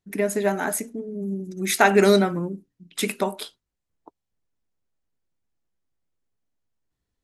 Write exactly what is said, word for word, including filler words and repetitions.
A criança já nasce com o Instagram na mão, TikTok.